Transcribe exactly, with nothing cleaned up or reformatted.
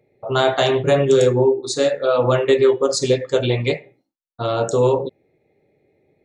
अपना time frame जो है वो उसे वन डे के ऊपर सिलेक्ट कर लेंगे। तो